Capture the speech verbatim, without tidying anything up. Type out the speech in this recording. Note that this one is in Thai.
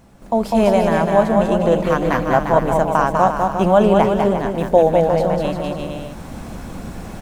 โอเคเลยนะเพราะว่าช่วงนี้อิงเดินทางหนักแล้วพอมีสปาก็อิงว่ารีแลกซ์ขึ้นอ่ะมีโปรไหมคะช่วงนี้